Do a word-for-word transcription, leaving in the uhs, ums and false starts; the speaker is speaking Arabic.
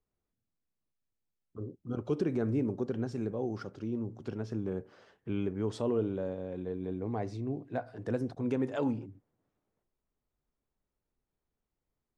من من كتر الجامدين، من كتر الناس اللي بقوا شاطرين، وكتر الناس اللي اللي بيوصلوا لل- لل- للي هم عايزينه. لا انت لازم تكون جامد قوي.